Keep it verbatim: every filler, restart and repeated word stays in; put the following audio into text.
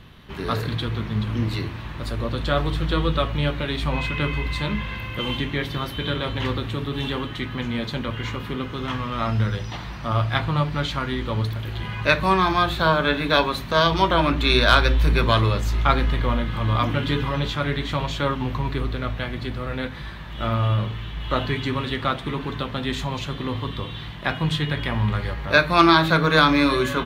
আজকে চোদ্দ দিন যাবত। জি আচ্ছা, গত চার বছর যাবত আপনি আপনার এই সমস্যাটা ভুগছেন এবং টিপিআরসি হসপিটালে আপনি গত চোদ্দ দিন যাবত ট্রিটমেন্ট নিয়েছেন ডক্টর শফিউল্লাহ প্রধান আন্ডারে। এখন আপনার শারীরিক অবস্থাটা কি? এখন আমার শারীরিক অবস্থা মোটামুটি আগের থেকে ভালো আছে। আগের থেকে অনেক ভালো। আপনার যে ধরনের শারীরিক সমস্যার মুখোমুখি হতেন, আপনি আগে যে ধরনের প্রাথমিক জীবনে যে কাজগুলো করতে আপনার যে সমস্যাগুলো হতো, এখন সেটা কেমন লাগে আপনার? এখন আশা করি আমি ওইসব